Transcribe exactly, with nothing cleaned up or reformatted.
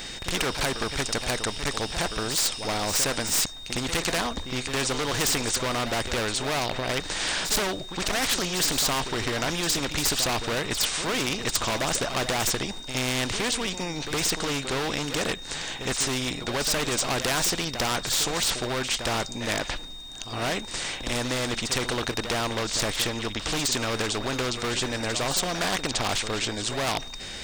Peter Piper picked a peck of pickled peppers, while seven... Can you pick it out? You, there's a little hissing that's going on back there as well, right? So we can actually use some software here, and I'm using a piece of software. It's free. It's called Audacity, and here's where you can basically go and get it. It's the, the website is audacity dot sourceforge dot net. All right, and then if you take a look at the download section, you'll be pleased to know there's a Windows version and there's also a Macintosh version as well.